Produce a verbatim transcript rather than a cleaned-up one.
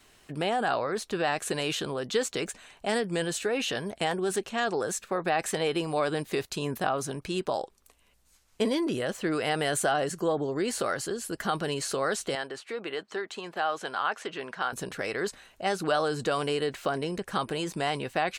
man-hours to vaccination logistics and administration and was a catalyst for vaccinating more than fifteen thousand people. In India, through M S I's Global Resources, the company sourced and distributed thirteen thousand oxygen concentrators, as well as donated funding to companies manufacturing